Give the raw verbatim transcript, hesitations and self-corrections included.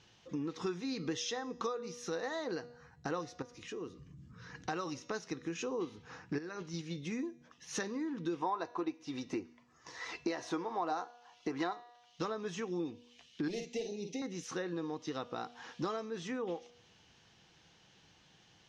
notre vie, Beshem Kol Israël, alors il se passe quelque chose. Alors il se passe quelque chose. L'individu s'annule devant la collectivité. Et à ce moment-là, eh bien, dans la mesure où l'éternité d'Israël ne mentira pas, dans la mesure où